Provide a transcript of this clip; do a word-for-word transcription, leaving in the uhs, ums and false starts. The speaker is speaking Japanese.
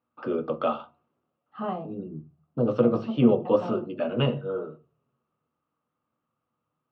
くとか、はい。うん。なんかそれこそ火特にを起こすなんかみたいなね、うん。